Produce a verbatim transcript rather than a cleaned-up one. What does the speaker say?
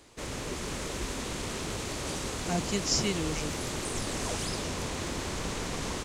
отец Сережи.